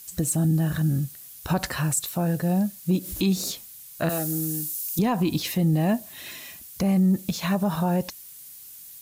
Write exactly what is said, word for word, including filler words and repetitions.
besonderen Podcast-Folge, wie ich, ähm, ja, wie ich finde. Denn ich habe heute